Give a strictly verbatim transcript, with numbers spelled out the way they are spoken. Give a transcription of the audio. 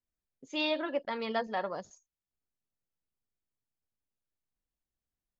Sí, yo creo que también las larvas.